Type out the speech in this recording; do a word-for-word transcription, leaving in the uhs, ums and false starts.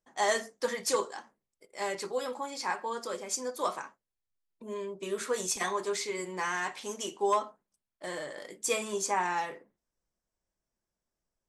呃，都是旧的，呃，只不过用空气炸锅做一下新的做法。嗯，比如说以前我就是拿平底锅，呃，煎一下